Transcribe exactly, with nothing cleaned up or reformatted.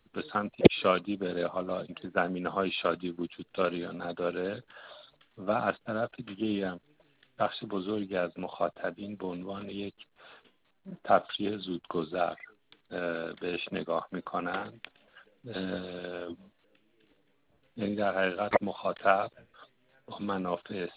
به سمت شادی بره، حالا اینکه زمینه‌های شادی وجود داره یا نداره. و از طرف دیگه هم بخش بزرگی از مخاطبین به عنوان یک تفریح زودگذر بهش نگاه میکنند. یعنی در حقیقت مخاطب با منافع